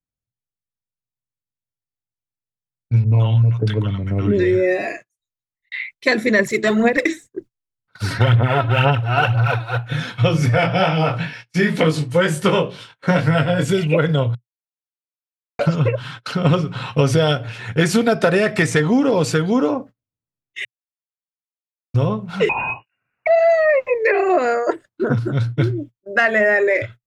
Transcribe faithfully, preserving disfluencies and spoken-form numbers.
No, no tengo la menor Ni idea. idea. Que al final sí te mueres. O sea, sí, por supuesto. Ese es bueno. O sea, es una tarea que seguro o seguro, ¿no? No. Dale, dale.